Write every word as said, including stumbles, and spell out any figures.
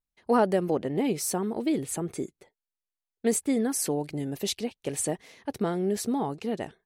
och hade en både nöjsam och vilsam tid. Men Stina såg nu med förskräckelse att Magnus magrade